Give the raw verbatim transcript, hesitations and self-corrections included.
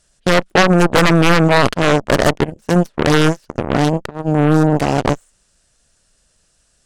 He had formerly been a mere mortal, but had been since raised to the rank of a marine goddess.